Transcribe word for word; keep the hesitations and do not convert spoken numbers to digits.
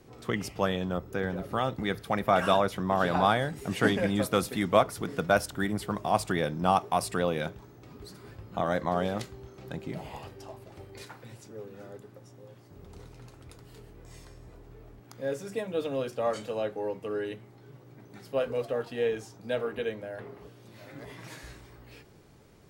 Twig's playing up there in the front. We have twenty-five dollars from Mario Meyer. I'm sure you can use those few bucks with the best greetings from Austria, not Australia. All right, Mario. Thank you. It's really hard to press the Yeah, this game doesn't really start until like World three, despite most R T As never getting there.